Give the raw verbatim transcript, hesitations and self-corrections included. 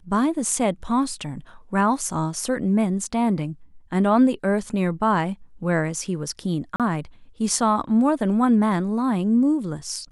By the said postern Ralph saw certain men standing, and on the earth near by, whereas he was keen-eyed, he saw more than one man lying moveless.